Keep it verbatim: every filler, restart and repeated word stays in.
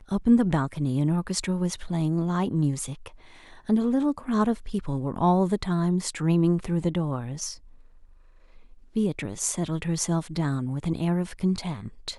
Up in the balcony, an orchestra was playing light music, and a little crowd of people were all the time streaming through the doors. Beatrice settled herself down with an air of content.